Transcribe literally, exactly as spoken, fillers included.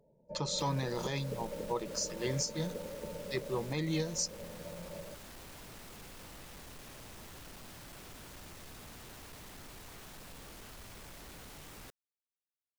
Estos son el reino por excelencia de bromelias